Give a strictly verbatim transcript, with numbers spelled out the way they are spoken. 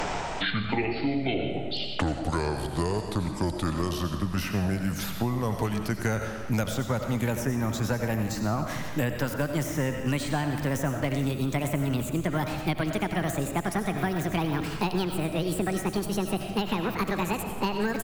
To prawda, tylko tyle, że gdybyśmy mieli wspólną politykę, na przykład migracyjną czy zagraniczną, to zgodnie z myślami, które są w Berlinie i interesem niemieckim, to była polityka prorosyjska, początek wojny z Ukrainą, Niemcy i symboliczne pięć tysięcy hełmów, a druga rzecz, mur